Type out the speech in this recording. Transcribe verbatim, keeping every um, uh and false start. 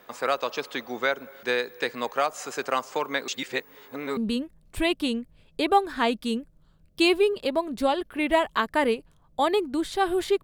Transferatul acestui guvern de tehnocrați să se transforme în trekking এবং hiking, caving এবং জল ক্রীড়ার আকারে অনেক দুঃসাহসিক